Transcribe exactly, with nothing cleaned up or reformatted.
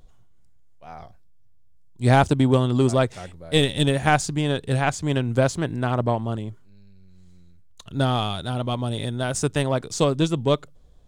Wow. You have to be willing to lose. Like, and, and it has to be an, it has to be an investment, not about money. Mm. Nah, not about money. And that's the thing. Like, so there's a book